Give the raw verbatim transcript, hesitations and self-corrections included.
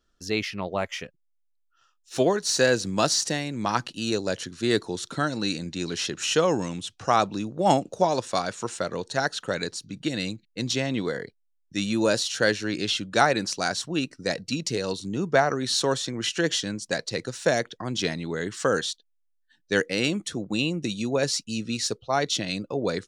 election. Ford says Mustang Mach-E electric vehicles currently in dealership showrooms probably won't qualify for federal tax credits beginning in January. The U S Treasury issued guidance last week that details new battery sourcing restrictions that take effect on January first. They're aimed to wean the U S E V supply chain away